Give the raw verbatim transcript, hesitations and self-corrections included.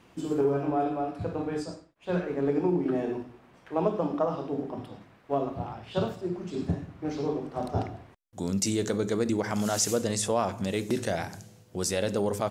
soo dhawaano maalin maalinta ka dambaysa sharciga lagama weynaado lama damqada hadduu ku qabto waa la raacaa sharaftay ku jirta in shuruucdu taabtaan goontii iyo gabagabadii waxaa munaasabadani soo afmeeray dirka wasaaradda warfaafinta